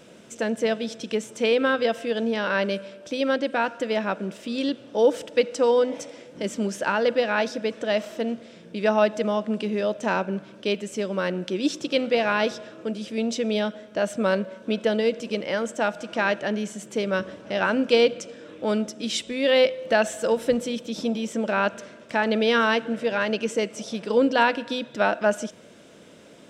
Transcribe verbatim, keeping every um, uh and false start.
Das ist ein sehr wichtiges Thema. Wir führen hier eine Klimadebatte. Wir haben viel, oft betont, es muss alle Bereiche betreffen. Wie wir heute Morgen gehört haben, geht es hier um einen gewichtigen Bereich und ich wünsche mir, dass man mit der nötigen Ernsthaftigkeit an dieses Thema herangeht. Und ich spüre, dass offensichtlich in diesem Rat keine Mehrheiten für eine gesetzliche Grundlage gibt, was ich